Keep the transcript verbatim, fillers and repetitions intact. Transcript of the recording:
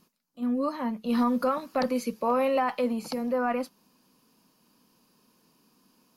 En Wuhan y Hong Kong participó en la edición de varias